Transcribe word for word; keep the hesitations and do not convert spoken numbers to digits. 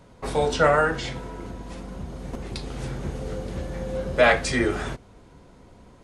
Full charge. Back to